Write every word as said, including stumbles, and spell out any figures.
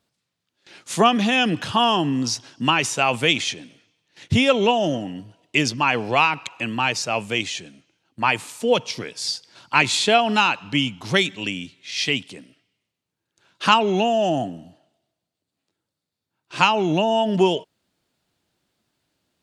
From him comes my salvation. He alone is my rock and my salvation, my fortress. I shall not be greatly shaken. How long, how long will